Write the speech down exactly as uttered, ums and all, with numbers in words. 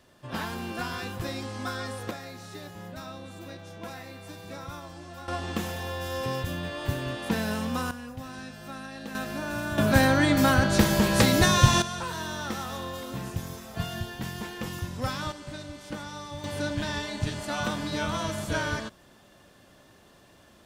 And I think my spaceship knows which way to go. Tell my wife I love her very much. She knows. Ground control to Major Tom, you're stuck.